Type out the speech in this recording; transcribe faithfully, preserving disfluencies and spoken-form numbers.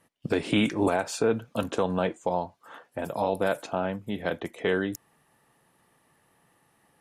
The heat lasted until nightfall, and all that time he had to carry